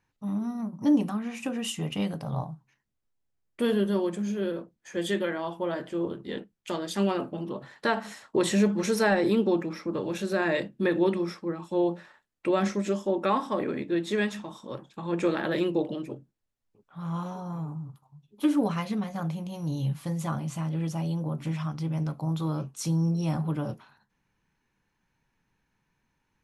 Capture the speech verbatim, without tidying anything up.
嗯，那你当时就是学这个的喽？对对对，我就是学这个，然后后来就也找了相关的工作。但我其实不是在英国读书的，我是在美国读书。然后读完书之后，刚好有一个机缘巧合，然后就来了英国工作。哦，就是我还是蛮想听听你分享一下，就是在英国职场这边的工作经验，或者